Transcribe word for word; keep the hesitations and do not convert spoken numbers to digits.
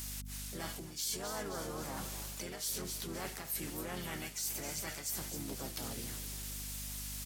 La comissió avaluadora té l'estructura que figura en l'annex tres d'aquesta convocatòria.